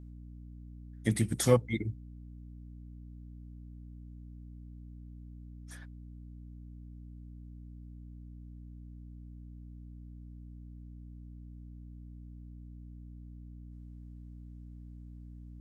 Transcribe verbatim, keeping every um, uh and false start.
انت بتربي؟